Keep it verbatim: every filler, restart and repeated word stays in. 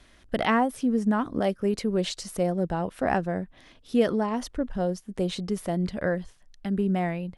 But as he was not likely to wish to sail about forever, he at last proposed that they should descend to earth and be married.